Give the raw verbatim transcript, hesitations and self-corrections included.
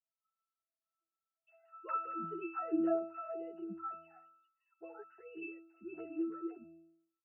Welcome to the Unknown Holiday Podcast, where we're creating a community of women